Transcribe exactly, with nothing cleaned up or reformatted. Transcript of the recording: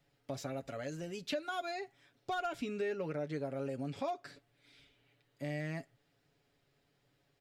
pasar a través de dicha nave para a fin de lograr llegar a Lemon Hawk. Eh,